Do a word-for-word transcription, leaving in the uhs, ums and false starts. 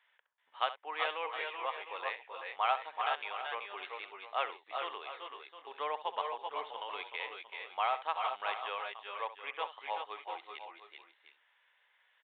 ভাট পৰিয়ালৰ পেছোৱাসকলে মাৰাঠা সেনা নিয়ন্ত্ৰণ কৰিছিল আৰু পিছলৈ সোতৰশ বাসত্তৰ চনলৈকে মাৰাঠা সাম্ৰাজ্যৰ প্ৰকৃত শাসক হৈ পৰিছিল।